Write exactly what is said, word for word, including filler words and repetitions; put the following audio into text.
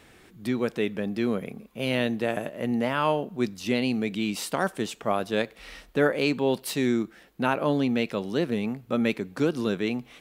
do what they'd been doing. And, uh, and now with Jenny McGee's Starfish Project, they're able to not only make a living, but make a good living